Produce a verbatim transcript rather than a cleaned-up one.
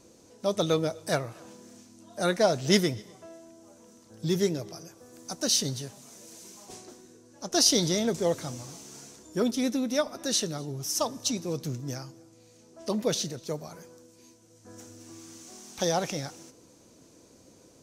နောက်တစ်လုံးက error error က living living ကပါလေအသက်ရှင်ခြင်းအသက်ရှင်ခြင်းလို့ပြောတဲ့အခါမှာယုံကြည်သူတယောက်အသက်ရှင်တာကိုစောင့်ကြည့်တော်သူများသုံးဘက်ရှိတယ်ပြောပါတယ်ဖခင်သခင်က